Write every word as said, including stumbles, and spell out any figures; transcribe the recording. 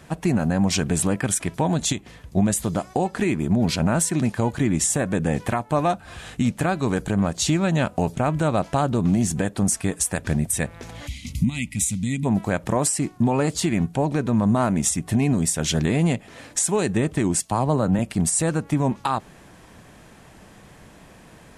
batina ne može bez lekarske pomoći, umjesto da okrivi muža nasilnika, okrivi sebe da je trapava i tragove premlaćivanja opravdava padom niz betonske stepenice. Majka sa bebom koja prosi molećivim pogledom mami sitninu i sažaljenje, svoje dete je uspavala nekim sedativom, a